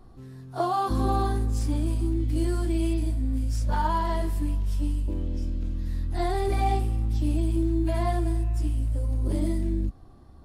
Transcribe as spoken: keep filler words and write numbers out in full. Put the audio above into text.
A haunting beauty in these ivory keys, an aching melody the wind